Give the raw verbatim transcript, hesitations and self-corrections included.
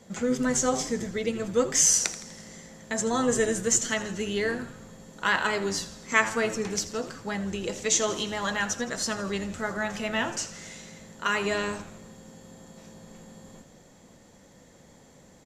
improve myself through the reading of books. As long as it is this time of the year, I, I was halfway through this book when the official email announcement of summer reading program came out. I, uh...